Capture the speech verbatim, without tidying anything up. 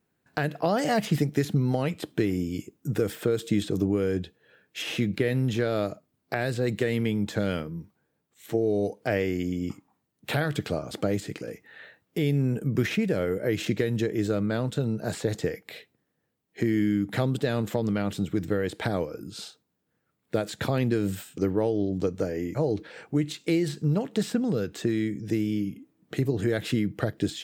And I actually think this might be the first use of the word Shugenja as a gaming term for a character class, basically. In Bushido, a Shugenja is a mountain ascetic who comes down from the mountains with various powers. That's kind of the role that they hold, which is not dissimilar to the people who actually practice